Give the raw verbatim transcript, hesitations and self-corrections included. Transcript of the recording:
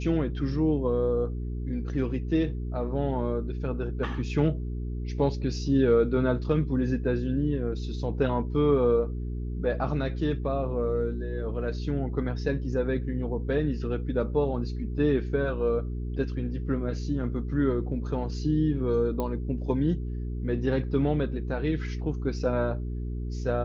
est toujours euh, une priorité avant euh, de faire des répercussions. Je pense que si euh, Donald Trump ou les États-Unis euh, se sentaient un peu euh, ben, arnaqués par euh, les relations commerciales qu'ils avaient avec l'Union européenne, ils auraient pu d'abord en discuter et faire euh, peut-être une diplomatie un peu plus euh, compréhensive euh, dans les compromis. Mais directement mettre les tarifs, je trouve que ça, ça